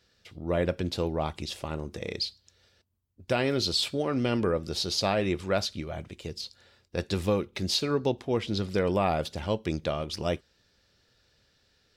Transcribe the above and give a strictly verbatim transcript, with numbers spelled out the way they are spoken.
right up until Rocky's final days. Diane is a sworn member of the Society of Rescue Advocates that devote considerable portions of their lives to helping dogs like